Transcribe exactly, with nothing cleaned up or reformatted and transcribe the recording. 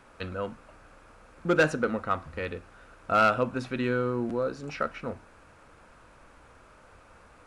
windmill, but that's a bit more complicated. I uh, hope this video was instructional.